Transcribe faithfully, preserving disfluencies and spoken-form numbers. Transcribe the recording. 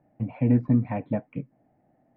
and Henderson had left it.